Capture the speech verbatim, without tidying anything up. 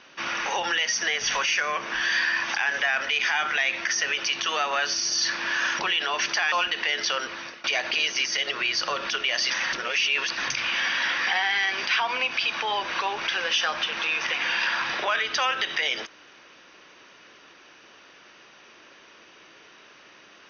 homelessness for sure. And um, they have like seventy-two hours cooling off time. It all depends on their cases anyways, or to their situationships. And how many people go to the shelter, do you think? Well, it all depends.